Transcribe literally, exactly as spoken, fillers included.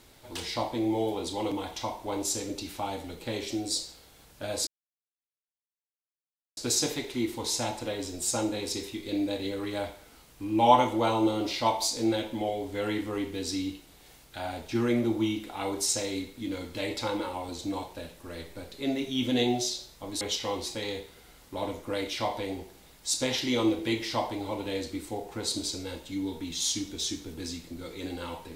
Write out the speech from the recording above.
The shopping mall is one of my top one seventy-five locations, uh, specifically for Saturdays and Sundays if you're in that area. A lot of well-known shops in that mall, very, very busy. Uh, during the week, I would say, you know, daytime hours, not that great. But in the evenings, obviously restaurants there, a lot of great shopping, especially on the big shopping holidays before Christmas and that, you will be super, super busy. You can go in and out there.